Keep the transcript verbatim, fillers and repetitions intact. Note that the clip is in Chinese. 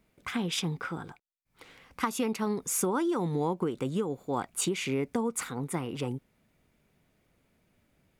太深刻了。他宣称所有魔鬼的诱惑其实都藏在人。